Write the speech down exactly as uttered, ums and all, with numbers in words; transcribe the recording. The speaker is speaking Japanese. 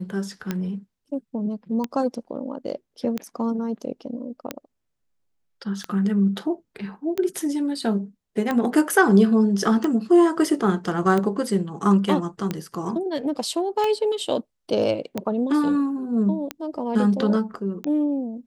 確かに。結構ね、細かいところまで気を使わないといけないから。確かに。でも、と、え、法律事務所って、でもお客さんは日本人、あ、でも翻訳してたんだったら外国人の案件あ、はあったんですか？そうな、なんか障害事務所ってわかりまうーす？ん。そう、なんか割なんとと、なく。うん。